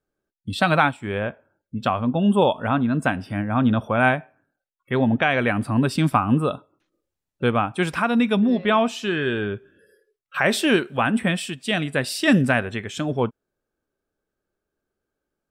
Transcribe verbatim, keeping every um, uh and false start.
你上个大学，你找一份工作，然后你能攒钱，然后你能回来给我们盖个两层的新房子，对吧？就是他的那个目标是还是完全是建立在现在的这个生活